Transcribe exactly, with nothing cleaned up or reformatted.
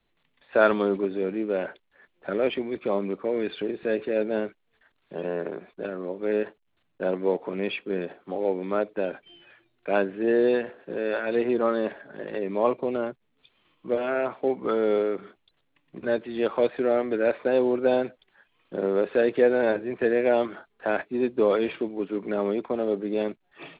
سرمایه گذاری و تلاشی بود که آمریکا و اسرائیل سعی کردن در واقع در واکنش به مقاومت در غزه علیه ایران اعمال کنن و خب نتیجه خاصی رو هم به دست نیاوردن و سعی کردن از این طریق هم تهدید داعش رو بزرگ نمایی کنن و بگن